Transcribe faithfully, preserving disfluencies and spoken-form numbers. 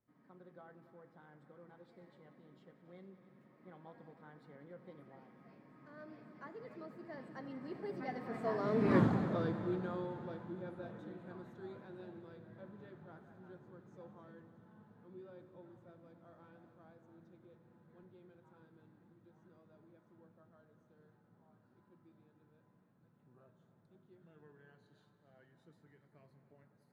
come to the Garden four times, go to another state championship, win, you know, multiple times here. In your opinion, why? Um, I think it's mostly because, I mean, we played together for so long. Yeah, like, we know, like, we have that team chemistry, and then, like, every day practice, we just work so hard, and we, like, always have, like, our eye on the prize, and we take it one game at a time, and we just know that we have to work our hardest, or it could be the end of it. Congrats. Thank you. Remember, we asked this, uh, your sister getting a thousand points.